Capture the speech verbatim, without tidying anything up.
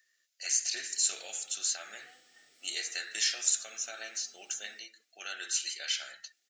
Es trifft so oft zusammen, wie es der Bischofskonferenz notwendig oder nützlich erscheint.